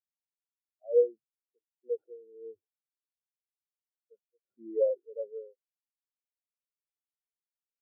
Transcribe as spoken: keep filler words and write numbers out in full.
I was just looking just to see uh, whatever